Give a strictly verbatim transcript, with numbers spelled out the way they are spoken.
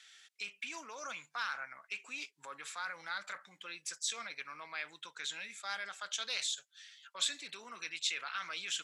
e più loro imparano. E qui voglio fare un'altra puntualizzazione che non ho mai avuto occasione di fare, la faccio adesso. Ho sentito uno che diceva: ah, ma io su